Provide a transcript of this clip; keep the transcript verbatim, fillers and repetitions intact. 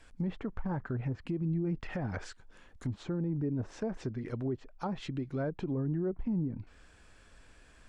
Mister Packard has given you a task concerning the necessity of which I should be glad to learn your opinion.